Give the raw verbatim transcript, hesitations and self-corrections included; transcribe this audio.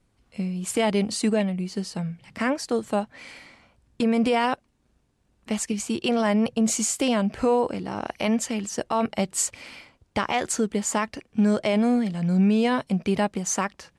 øh, især den psykoanalyse, som Lacan stod for, jamen det er, hvad skal vi sige, en eller anden insisteren på, eller antagelse om, at der altid bliver sagt noget andet, eller noget mere, end det, der bliver sagt